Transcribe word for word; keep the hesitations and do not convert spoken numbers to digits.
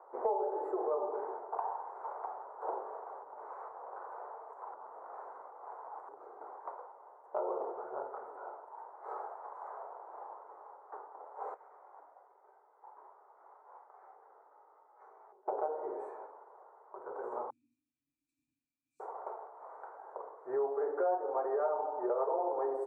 полностью всю голову. А вот, пожалуйста. Отогрейся вот этой головой. И упрекали Марьям и Аарон, Моисей.